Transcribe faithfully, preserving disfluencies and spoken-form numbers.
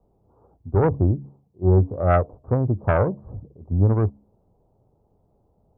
Dorothy is at Trinity College at the University